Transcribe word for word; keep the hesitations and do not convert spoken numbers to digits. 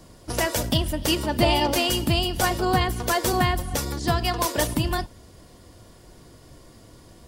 Sucesso em Santa Isabel. Vem, vem, vem, faz o S, faz o S. Jogue a mão pra cima.